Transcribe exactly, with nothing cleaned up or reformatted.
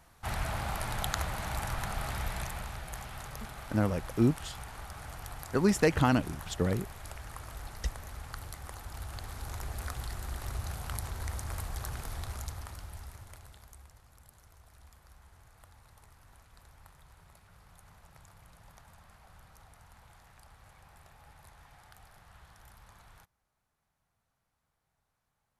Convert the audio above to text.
And they're like, oops. At least they kind of oopsed, right?